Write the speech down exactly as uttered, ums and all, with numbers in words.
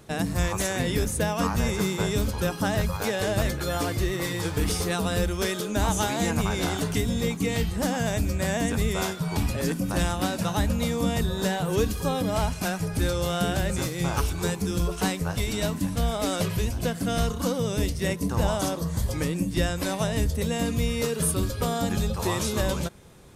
أنا يسعدي يوم تحقق وعدي بالشعر والمعاني الكل قد هناني التعب عني ولا والفرح احتواني أحمد وحقي يفخر بالتخرج أكثر من جامعة الأمير سلطان التلم.